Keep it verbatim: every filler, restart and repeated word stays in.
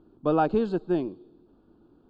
But like, here's the thing.